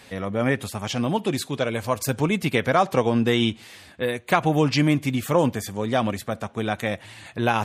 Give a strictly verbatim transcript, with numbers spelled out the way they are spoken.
E lo abbiamo detto, sta facendo molto discutere le forze politiche, peraltro con dei eh, capovolgimenti di fronte, se vogliamo, rispetto a quella che è la